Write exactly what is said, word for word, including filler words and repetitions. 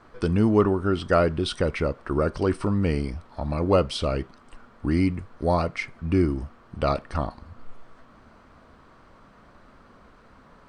The New Woodworker's Guide to SketchUp directly from me on my website, read watch do dot com.